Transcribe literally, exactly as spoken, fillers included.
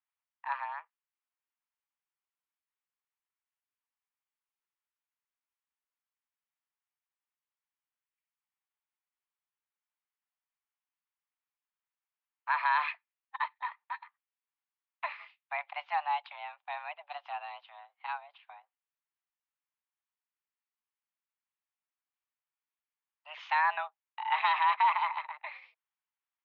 Aham. Aham. Foi impressionante mesmo, foi muito impressionante mesmo, realmente foi. Insano.